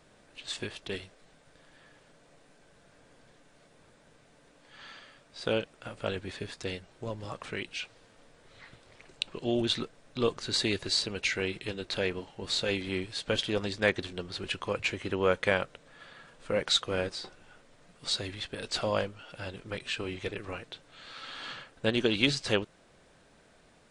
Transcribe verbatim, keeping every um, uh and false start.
which is fifteen. So that value will be fifteen, one mark for each. But always look, look to see if there's symmetry in the table. Will save you, especially on these negative numbers which are quite tricky to work out for x squareds. Will save you a bit of time and make sure you get it right. Then you've got to use the table